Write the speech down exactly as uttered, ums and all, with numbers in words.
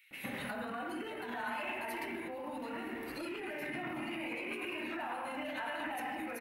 அங்க வந்துட்டு அந்த அலை அடிச்சுட்டு போகும்போது